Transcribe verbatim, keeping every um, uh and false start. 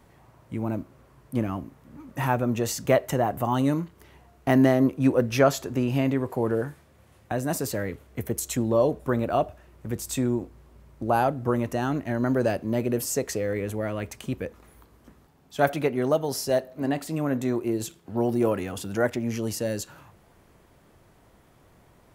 You want to, you know, have them just get to that volume, and then you adjust the handy recorder as necessary. If it's too low, bring it up. If it's too loud, bring it down. And remember that negative six area is where I like to keep it. So after you get your levels set, the next thing you want to do is roll the audio. So the director usually says,